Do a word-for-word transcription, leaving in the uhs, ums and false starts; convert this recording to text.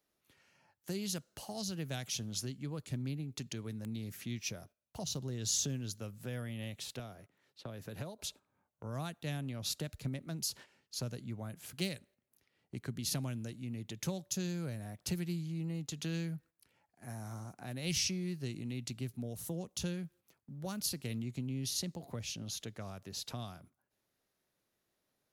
These are positive actions that you are committing to do in the near future, possibly as soon as the very next day. So if it helps, write down your step commitments so that you won't forget. It could be someone that you need to talk to, an activity you need to do, uh, an issue that you need to give more thought to. Once again, you can use simple questions to guide this time.